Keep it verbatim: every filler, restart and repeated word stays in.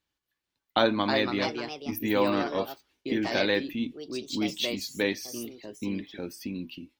Alma Media, Alma Media is the owner of Iltalehti, which, which is based in Helsinki. In Helsinki.